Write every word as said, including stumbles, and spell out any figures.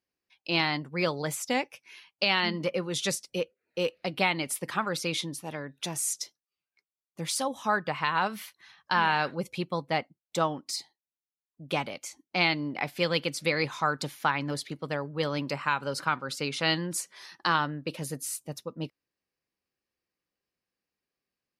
and realistic. And it was just, it, it, again, it's the conversations that are just, they're so hard to have uh, yeah. with people that don't get it. And I feel like it's very hard to find those people that are willing to have those conversations um, because it's, that's what makes